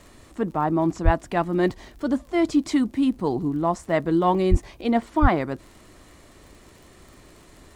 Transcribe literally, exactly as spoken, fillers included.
by Montserrat's government for the thirty-two people who lost their belongings in a fire at